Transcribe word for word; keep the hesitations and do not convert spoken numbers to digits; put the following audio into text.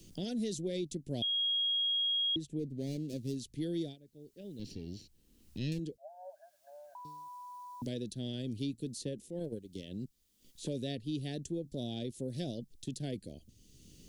On his way to Prague, with one of his periodical illnesses, and by the time he could set forward again, so that he had to apply for help to Tycho.